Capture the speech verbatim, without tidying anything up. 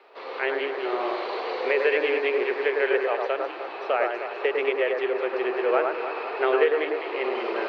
and uh, measuring using reflectorless option. So I am setting it at zero point zero zero one. Now let me in uh,